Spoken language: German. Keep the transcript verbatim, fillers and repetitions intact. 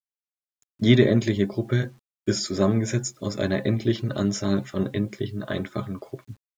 Jede endliche Gruppe ist zusammengesetzt aus einer endlichen Anzahl von endlichen einfachen Gruppen.